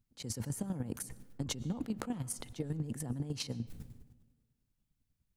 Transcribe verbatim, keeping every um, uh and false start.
of Atharix, and should not be pressed during the examination.